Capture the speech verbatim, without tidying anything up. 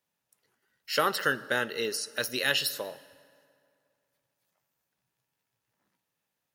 Sean's current band is As the Ashes Fall.